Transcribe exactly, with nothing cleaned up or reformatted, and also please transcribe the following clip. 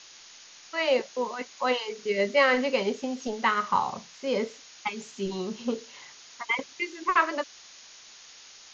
对，我我我也觉得这样就感觉心情大好，吃也是开心，就是他们的